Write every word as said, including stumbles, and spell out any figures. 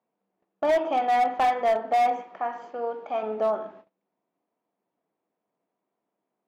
Where can I find the best Katsu Tendon?